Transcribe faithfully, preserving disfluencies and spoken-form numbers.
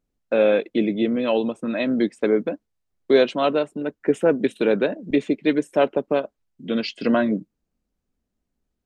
e, ilgimin olmasının en büyük sebebi bu yarışmalarda aslında kısa bir sürede bir fikri bir startup'a dönüştürmen